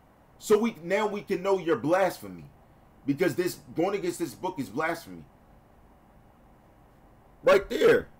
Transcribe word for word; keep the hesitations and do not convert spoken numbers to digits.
So we now we can know your blasphemy. Because this going against this book is blasphemy. Right there.